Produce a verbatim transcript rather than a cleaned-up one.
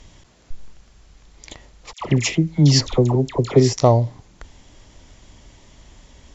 включить диско группа кристалл